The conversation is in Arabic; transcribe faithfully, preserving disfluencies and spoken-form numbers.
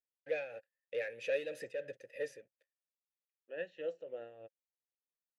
حاجة يعني مش أي لمسة يد بتتحسب. ماشي يا اسطى ما